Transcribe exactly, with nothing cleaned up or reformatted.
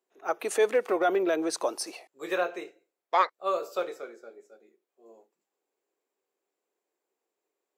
आपकी favourite programming language कौन सी है? Gujarati. Oh sorry sorry sorry sorry